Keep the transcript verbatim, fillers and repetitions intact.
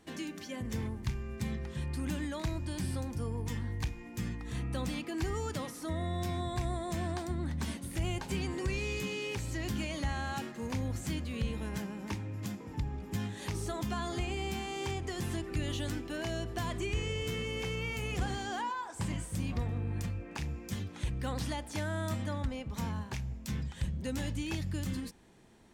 Du piano tout le long de son dos, tandis que nous dansons. C'est inouï ce qu'elle a pour séduire, sans parler de ce que je ne peux pas dire. Oh, c'est si bon quand je la tiens dans mes bras, de me dire que tout